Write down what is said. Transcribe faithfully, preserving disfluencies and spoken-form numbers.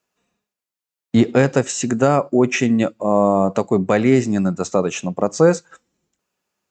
И это всегда очень э, такой болезненный достаточно процесс.